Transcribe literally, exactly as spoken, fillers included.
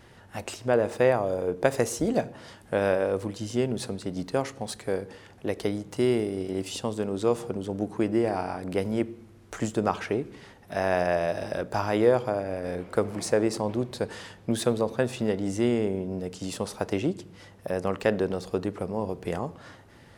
Un climat d'affaires euh, pas facile. Euh, vous le disiez, nous sommes éditeurs. Je pense que la qualité et l'efficience de nos offres nous ont beaucoup aidés à gagner plus de marché. Euh, par ailleurs, euh, comme vous le savez sans doute, nous sommes en train de finaliser une acquisition stratégique euh, dans le cadre de notre déploiement européen.